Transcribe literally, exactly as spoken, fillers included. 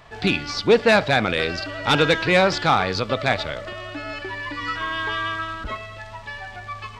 peace with their families under the clear skies of the plateau.